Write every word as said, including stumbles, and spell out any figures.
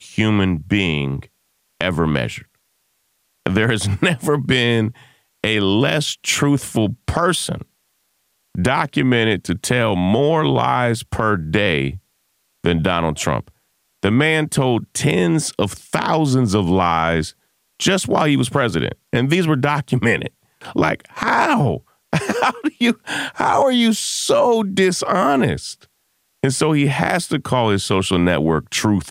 human being ever measured. There has never been a less truthful person documented to tell more lies per day than Donald Trump. The man told tens of thousands of lies just while he was president, and these were documented. Like, how? How do you, how are you so dishonest? And so he has to call his social network Truth